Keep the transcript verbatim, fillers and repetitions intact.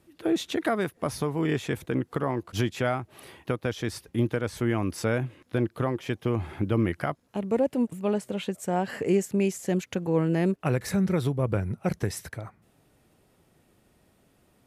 To jest ciekawe, wpasowuje się w ten krąg życia. To też jest interesujące. Ten krąg się tu domyka. Arboretum w Bolestroszycach jest miejscem szczególnym. Aleksandra Zuba-Ben, artystka.